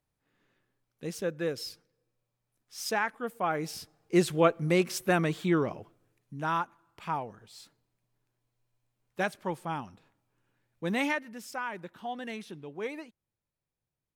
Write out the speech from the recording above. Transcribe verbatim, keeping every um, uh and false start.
They said this: sacrifice is what makes them a hero, not powers. That's profound. When they had to decide the culmination, the way that